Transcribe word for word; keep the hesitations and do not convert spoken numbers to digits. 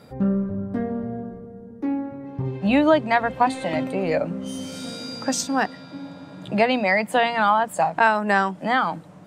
You, like, never question it, do you? Question what? Getting married, studying, and all that stuff. Oh, no. No.